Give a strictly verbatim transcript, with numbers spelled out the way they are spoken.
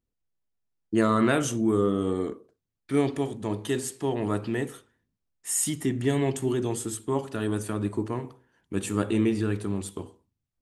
Il y a un âge où, euh, peu importe dans quel sport on va te mettre, si t'es bien entouré dans ce sport, que t'arrives à te faire des copains, bah tu vas aimer directement le sport.